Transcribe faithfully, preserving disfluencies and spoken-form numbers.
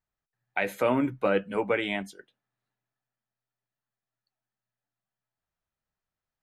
I phoned but nobody answered.